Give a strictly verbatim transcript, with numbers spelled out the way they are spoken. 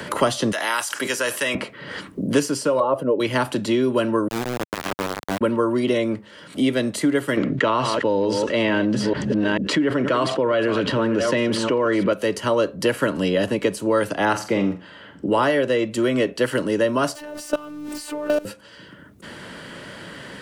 question to ask, because I think this is so often what we have to do when we're when we're reading even two different gospels, and two different gospel writers are telling the same story, but they tell it differently. I think it's worth asking, why are they doing it differently? They must have some sort of